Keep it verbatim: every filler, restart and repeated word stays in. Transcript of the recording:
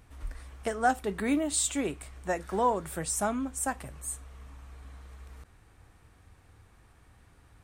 It left a greenish streak that glowed for some seconds.